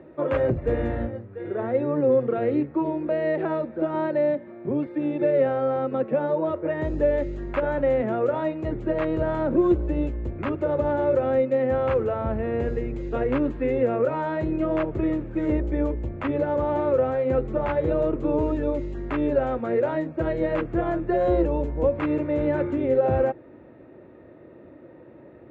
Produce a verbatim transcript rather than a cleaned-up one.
Rai ulun, rai kumbe hautane, husi be ala makawa prende, kane haurai ne seila husi, lutaba haurai ne haula helik, sai husi haurai no principio, ilama haurai hausai orgulho, ilama irai sai estrangeiro, o firme aqui lara.